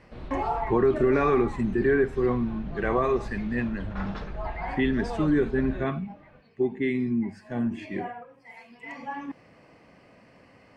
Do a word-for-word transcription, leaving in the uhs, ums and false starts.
Por otro lado, los interiores fueron grabados en Denham Film Studios, Denham, Buckinghamshire.